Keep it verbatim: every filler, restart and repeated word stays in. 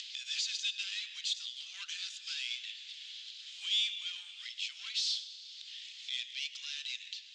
This is the day which the Lord hath made. We will rejoice and be glad in it.